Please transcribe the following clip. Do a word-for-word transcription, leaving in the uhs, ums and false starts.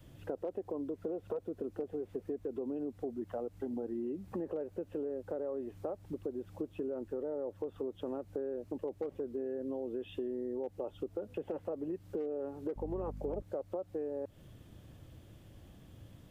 ca toate conductele, toate utilitățile să fie pe domeniul public al primăriei. Neclaritățile care au existat după discuțiile anterioare au fost soluționate în proporție de nouăzeci și opt la sută și s-a stabilit de comun acord ca toate